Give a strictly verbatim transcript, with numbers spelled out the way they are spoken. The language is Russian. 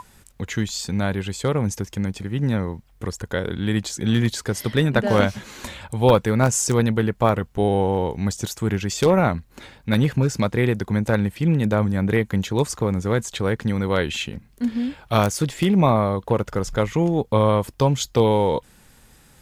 учусь на режиссера в Институте кино и телевидения, просто такое лирическое, лирическое отступление такое. Да. Вот, и у нас сегодня были пары по мастерству режиссера. На них мы смотрели документальный фильм недавний Андрея Кончаловского, называется «Человек неунывающий». Угу. А, суть фильма, коротко расскажу, в том, что